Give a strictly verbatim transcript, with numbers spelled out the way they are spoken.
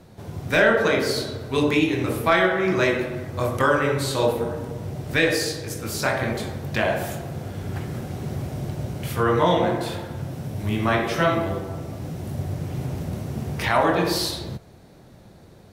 Their place will be in the fiery lake of burning sulfur. This is the second death. For a moment, we might tremble. Cowardice